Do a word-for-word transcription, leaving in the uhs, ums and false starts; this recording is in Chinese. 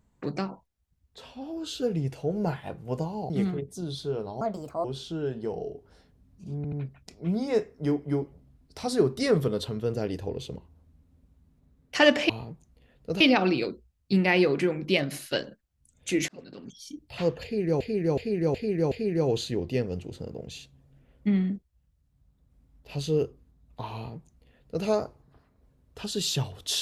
不到。超市里头买不到，也可以嗯，自制，然后里头是有，嗯，面有有，它是有淀粉的成分在里头的是吗？它的配啊，那它配料里有应该有这种淀粉制成的东西。它的配料配料配料配料配料是有淀粉组成的东西，嗯，它是啊，那它它是小吃。